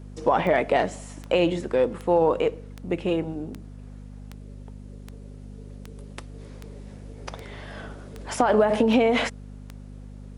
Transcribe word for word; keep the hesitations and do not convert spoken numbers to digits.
Brought here, I guess, ages ago, before it became... I started working here.